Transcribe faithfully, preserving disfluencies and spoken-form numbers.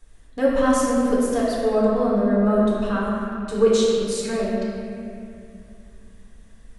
No passing footsteps were audible on the remote path to which she had strayed.